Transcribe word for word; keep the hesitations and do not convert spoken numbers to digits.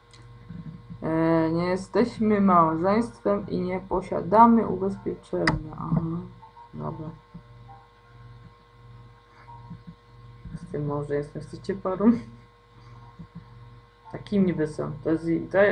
E, nie jesteśmy małżeństwem i nie posiadamy ubezpieczenia. Aha, dobra. Z tym małżeństwem jesteście parą? Takim niby są. To jest, to jest